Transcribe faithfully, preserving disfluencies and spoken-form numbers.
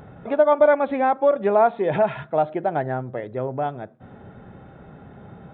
Kita compare sama Singapura, jelas ya, kelas kita nggak nyampe, jauh banget.